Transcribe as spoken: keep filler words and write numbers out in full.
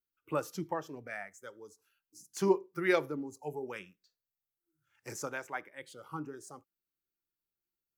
plus two personal bags that was two, three of them was overweight. And so that's like an extra hundred and something.